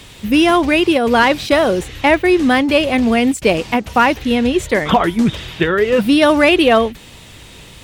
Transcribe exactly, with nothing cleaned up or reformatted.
V O Radio live shows every Monday and Wednesday at five p.m. Eastern. Are you serious? V O Radio.